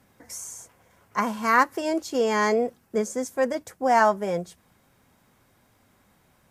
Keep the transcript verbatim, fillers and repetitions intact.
a half inch in. This is for the twelve inch